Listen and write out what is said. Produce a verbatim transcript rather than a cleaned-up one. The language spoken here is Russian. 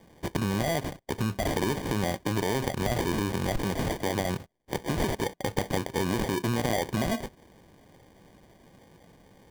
Применяется как непосредственная угроза для жизни местных населения. Фактически, это как если умирает мать,